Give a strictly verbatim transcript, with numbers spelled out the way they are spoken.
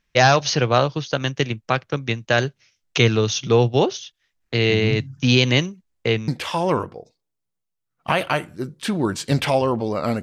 ha observado justamente el impacto ambiental que los lobos eh, mm. tienen en... Intolerable. I, I, two words, intolerable and